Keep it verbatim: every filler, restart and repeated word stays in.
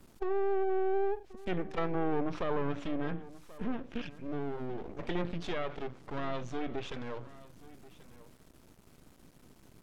Ele tá no, no salão assim, né? No, naquele anfiteatro com a Zoe Deschanel.